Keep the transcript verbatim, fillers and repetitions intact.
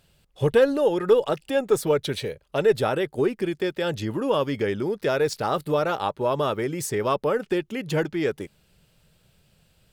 હોટલનો ઓરડો અત્યંત સ્વચ્છ છે અને જ્યારે કોઈક રીતે ત્યાં જીવડું આવી ગયેલું ત્યારે સ્ટાફ દ્વારા આપવામાં આવેલી સેવા પણ તેટલી જ ઝડપી હતી.